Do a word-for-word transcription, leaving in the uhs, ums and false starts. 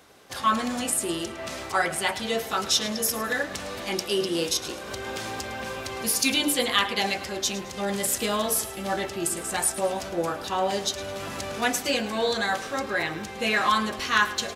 commonly see are executive function disorder and A D H D. The students in academic coaching learn the skills in order to be successful for college. Once they enroll in our program, they are on the path to